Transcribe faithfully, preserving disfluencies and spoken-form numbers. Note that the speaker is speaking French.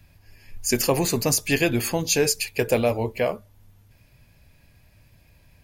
Ses travaux sont inspirés de Francesc Catala Roca.